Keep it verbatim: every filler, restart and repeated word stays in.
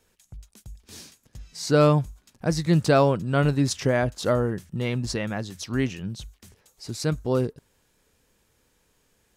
So, as you can tell, none of these tracts are named the same as its regions. So simply,